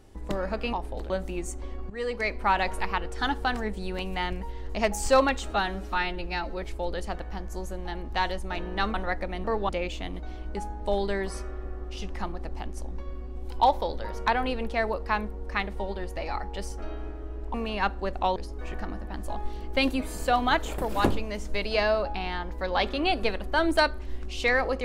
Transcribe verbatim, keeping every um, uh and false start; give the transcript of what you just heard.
for hooking all of these really great products. I had a ton of fun reviewing them. I had so much fun finding out which folders had the pencils in them. That is my number one recommendation, is folders should come with a pencil. All folders. I don't even care what kind of folders they are. Just me up with all should come with a pencil. Thank you so much for watching this video and for liking it. Give it a thumbs up, share it with your